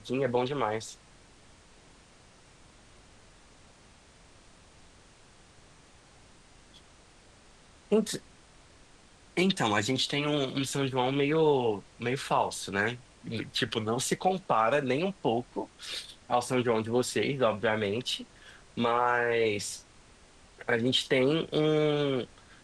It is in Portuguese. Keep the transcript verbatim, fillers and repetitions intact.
Sim, é bom demais. Ent- Então, a gente tem um, um São João meio, meio falso, né? Tipo, não se compara nem um pouco ao São João de vocês, obviamente, mas a gente tem um.